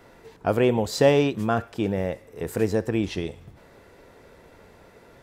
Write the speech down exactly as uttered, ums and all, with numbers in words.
Avremo sei macchine fresatrici